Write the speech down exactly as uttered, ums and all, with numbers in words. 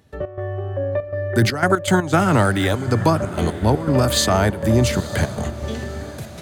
The driver turns on R D M with a button on the lower left side of the instrument panel.